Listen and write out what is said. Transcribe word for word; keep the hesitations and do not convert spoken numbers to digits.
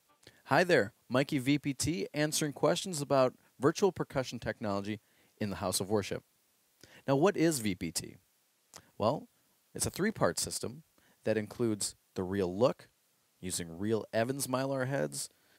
Hi there, Mikey V P T answering questions about virtual percussion technology in the house of worship. Now, what is V P T? Well, it's a three-part system that includes the real look, using real Evans Mylar heads